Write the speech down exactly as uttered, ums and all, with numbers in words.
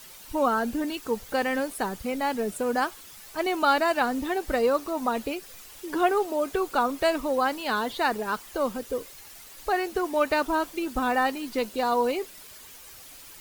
હું આધુનિક ઉપકરણો સાથેના રસોડા અને મારા રાંધણ પ્રયોગો માટે ઘણું મોટું કાઉન્ટર હોવાની આશા રાખતો હતો, પરંતુ મોટાભાગની ભાડાની જગ્યાઓએ